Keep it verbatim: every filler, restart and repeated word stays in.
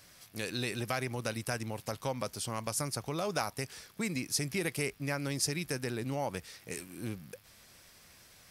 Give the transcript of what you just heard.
le, le varie modalità di Mortal Kombat sono abbastanza collaudate, quindi sentire che ne hanno inserite delle nuove eh,